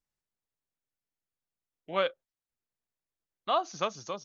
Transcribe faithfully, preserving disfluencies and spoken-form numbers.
Ouais. Non, c'est ça, c'est ça.